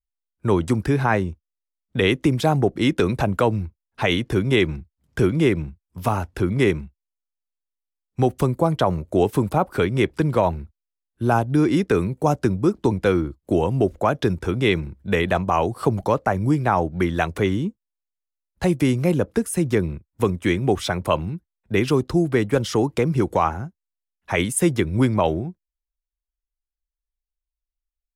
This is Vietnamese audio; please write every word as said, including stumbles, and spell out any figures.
Nội dung thứ hai, để tìm ra một ý tưởng thành công, hãy thử nghiệm, thử nghiệm và thử nghiệm. Một phần quan trọng của phương pháp khởi nghiệp tinh gọn là đưa ý tưởng qua từng bước tuần tự của một quá trình thử nghiệm để đảm bảo không có tài nguyên nào bị lãng phí. Thay vì ngay lập tức xây dựng, vận chuyển một sản phẩm để rồi thu về doanh số kém hiệu quả, hãy xây dựng nguyên mẫu.